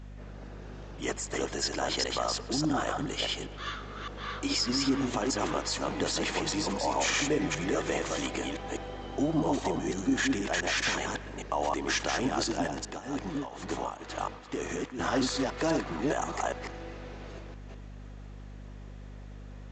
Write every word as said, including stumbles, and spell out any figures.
Jetzt hörte sich etwas unheimlich hin. Ich sehe jedenfalls dazu, dass ich von diesem Ort schnell wieder wegfliege. Oben auf dem Hügel steht ein Stein. Auf dem Stein ist ein Galgen aufgemalt. Der Hügel heißt ja Galgenberg.